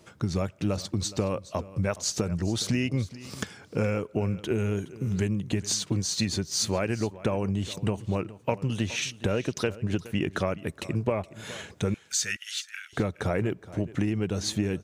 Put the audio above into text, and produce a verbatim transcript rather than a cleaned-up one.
gesagt, lasst uns da ab März dann loslegen. Äh, und äh, wenn jetzt uns diese zweite Lockdown nicht nochmal ordentlich stärker treffen wird, wie gerade erkennbar, dann sehe ich gar keine Probleme, dass wir